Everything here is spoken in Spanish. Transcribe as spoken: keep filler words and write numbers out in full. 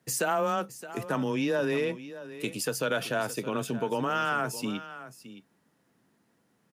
empezaba esta movida de que quizás ahora ya se conoce un poco más y